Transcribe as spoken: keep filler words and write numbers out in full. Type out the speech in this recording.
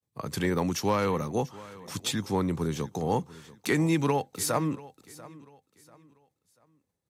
아, 들으니까 너무 좋아요라고 구칠구오님 보내주셨고, 깻잎으로 쌈,